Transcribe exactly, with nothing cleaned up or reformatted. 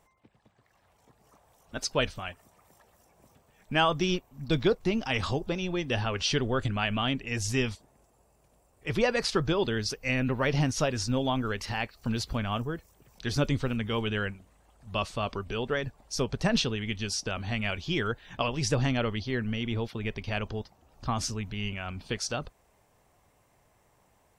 That's quite fine. Now, the the good thing, I hope anyway, that how it should work in my mind, is if if we have extra builders and the right-hand side is no longer attacked from this point onward, there's nothing for them to go over there and buff up or build, right? So potentially we could just um, hang out here. Oh, at least they'll hang out over here and maybe hopefully get the catapult constantly being um, fixed up.